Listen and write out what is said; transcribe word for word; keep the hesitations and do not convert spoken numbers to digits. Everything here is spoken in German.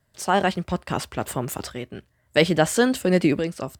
zahlreichen Podcast-Plattformen vertreten. Welche das sind, findet ihr übrigens auf